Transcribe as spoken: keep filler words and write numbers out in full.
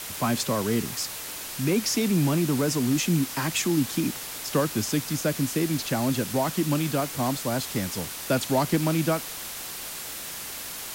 five-star ratings. Make saving money the resolution you actually keep. Start the sixty second savings challenge at rocketmoney dot com slash cancel. That's rocketmoney dot com.